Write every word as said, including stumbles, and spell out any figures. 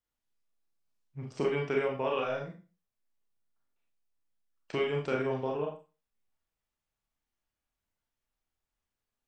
انت طول اليوم تقريبا بره يعني. طول اليوم تقريبا بره.